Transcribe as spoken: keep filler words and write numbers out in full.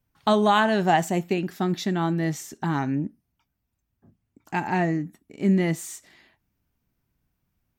a lot of us, I think, function on this, um, uh, in this